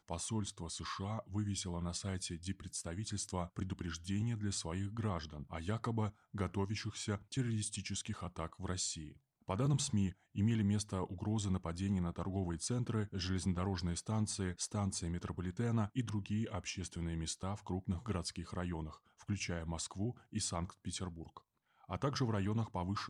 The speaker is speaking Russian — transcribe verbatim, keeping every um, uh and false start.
Посольство США вывесило на сайте диппредставительства предупреждение для своих граждан о якобы готовящихся террористических атак в России. По данным СМИ, имели место угрозы нападений на торговые центры, железнодорожные станции, станции метрополитена и другие общественные места в крупных городских районах, включая Москву и Санкт-Петербург, а также в районах повышенной